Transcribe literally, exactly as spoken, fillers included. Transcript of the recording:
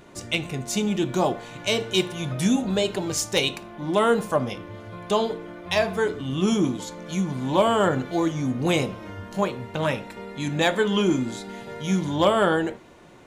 and continue to go. And if you do make a mistake, learn from it. Don't ever lose. You learn or you win. Point blank. You never lose. You learn